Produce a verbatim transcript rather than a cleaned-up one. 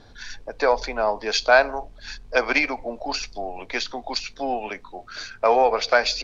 até ao final deste ano, abrir o concurso público. Este concurso público, a obra está estimada